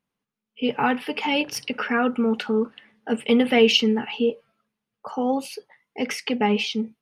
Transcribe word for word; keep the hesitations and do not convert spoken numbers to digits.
He advocates a crowd model of innovation that he calls excubation.